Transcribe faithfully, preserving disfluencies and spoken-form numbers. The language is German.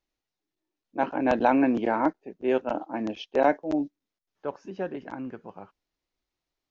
Nach einer langen Jagd wäre eine Stärkung doch sicherlich angebracht.